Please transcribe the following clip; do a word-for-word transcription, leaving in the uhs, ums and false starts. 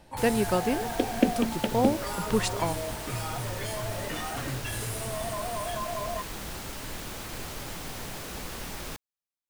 Then you got in, you took the pole and pushed off.